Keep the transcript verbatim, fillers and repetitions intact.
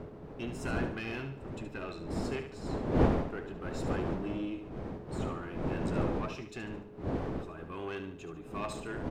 Inside Man from two thousand six, directed by Spike Lee, starring Denzel Washington, Clive Owen, Jodie Foster.